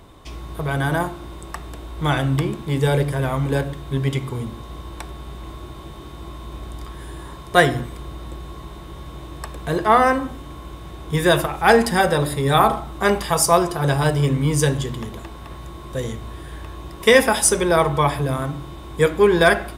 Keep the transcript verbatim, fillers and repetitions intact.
طبعا أنا ما عندي، لذلك على عملة البيتكوين. طيب الآن إذا فعلت هذا الخيار أنت حصلت على هذه الميزة الجديدة. طيب كيف أحسب الأرباح الآن؟ يقول لك